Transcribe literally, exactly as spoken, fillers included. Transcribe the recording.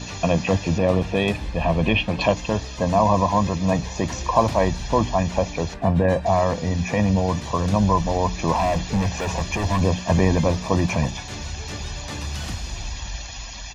and I've directed the R S A. They have additional testers. They now have one hundred ninety-six qualified full-time testers, and they are in training mode for a number more to have in excess of two hundred available fully trained.